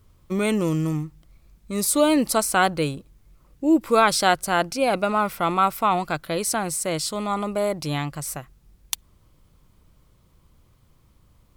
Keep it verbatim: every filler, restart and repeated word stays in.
mmerenonum. Nsuo ntɔ saa da yi. Wupro ahyɛ atade a ɛbɛma mframa afa ho kakra esiane sɛ ɛhyew no ano bɛyɛ den ankasa.